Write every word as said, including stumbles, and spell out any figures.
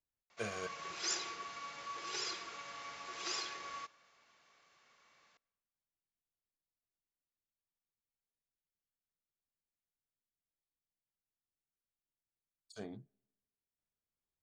Uh, sim.